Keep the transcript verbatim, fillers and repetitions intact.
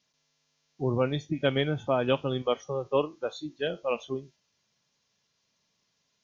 Urbanísticament es fa allò que l'inversor de torn desitja per al seu interior.